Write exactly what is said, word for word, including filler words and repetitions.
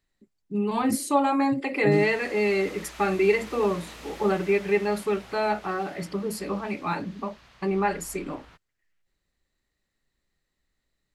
No es solamente querer eh, expandir estos o, o dar die- rienda suelta a estos deseos animales, ¿no? Animales, sino